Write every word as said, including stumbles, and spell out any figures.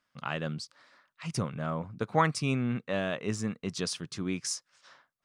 items. I don't know. The quarantine uh, isn't it just for two weeks?